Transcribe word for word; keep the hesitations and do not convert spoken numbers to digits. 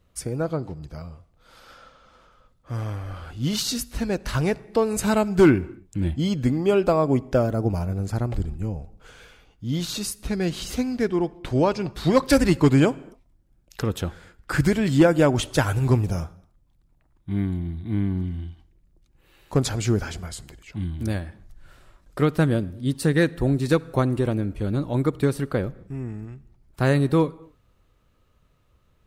새 나간 겁니다. 아, 이 시스템에 당했던 사람들, 네. 이 능멸당하고 있다라고 말하는 사람들은요, 이 시스템에 희생되도록 도와준 부역자들이 있거든요? 그렇죠. 그들을 이야기하고 싶지 않은 겁니다. 음, 음. 그건 잠시 후에 다시 말씀드리죠. 음. 네. 그렇다면 이 책의 동지적 관계라는 표현은 언급되었을까요? 음. 다행히도